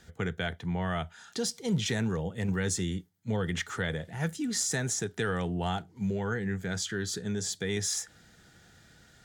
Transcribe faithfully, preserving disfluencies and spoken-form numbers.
put it back to Maura. Just in general, in resi mortgage credit, have you sensed that there are a lot more investors in this space?